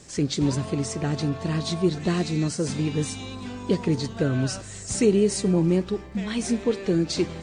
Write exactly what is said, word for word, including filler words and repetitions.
Sentimos a felicidade entrar de verdade em nossas vidas e acreditamos ser esse o momento mais importante